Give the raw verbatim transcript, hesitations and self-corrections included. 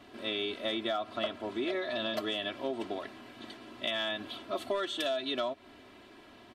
a, a dowel clamp over here and then ran it overboard. And of course, uh, you know,